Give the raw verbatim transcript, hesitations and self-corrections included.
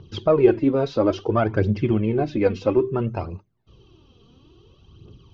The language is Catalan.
pal·liatives a les comarques gironines i en salut mental.